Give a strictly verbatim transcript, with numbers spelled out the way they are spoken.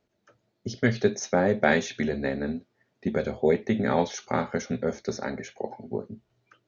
Ich möchte zwei Beispiele nennen, die bei der heutigen Aussprache schon öfters angesprochen wurden.